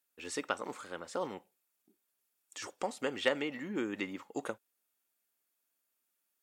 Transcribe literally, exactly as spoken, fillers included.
Je sais que par exemple mon frère et ma sœur n'ont, je pense même jamais lu euh, des livres, aucun.